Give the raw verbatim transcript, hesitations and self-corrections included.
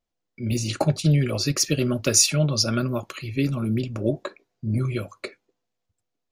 Mais ils continuent leurs expérimentations dans un manoir privé dans le Millbrook, New York.